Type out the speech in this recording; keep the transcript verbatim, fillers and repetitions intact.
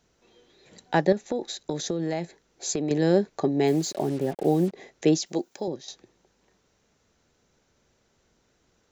Other folks also left similar comments on their own Facebook posts.